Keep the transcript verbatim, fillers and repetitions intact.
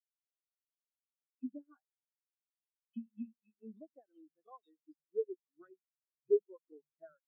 You got you, you, you look at him and you think, oh, this is really great biblical character.